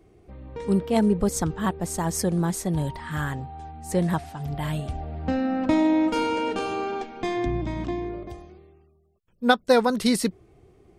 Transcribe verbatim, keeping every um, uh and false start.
อุ่นแก้วมีบทสัมภาษณ์ประชาชนมาเสนอทานเชิญรับฟังได้นับแต่วันที่สิบ